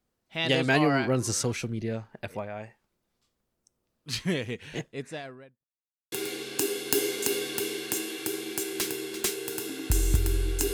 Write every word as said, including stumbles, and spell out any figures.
Handles yeah, Emmanuel are, runs the social media, F Y I. It's at Red.